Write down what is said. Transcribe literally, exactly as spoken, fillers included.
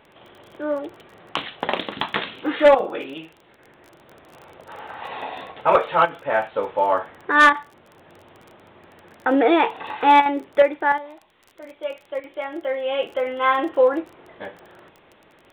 No. Joey! How much time's passed so far? Uh, a minute and thirty-five, thirty-six, thirty-seven, thirty-eight, thirty-nine, forty. Okay.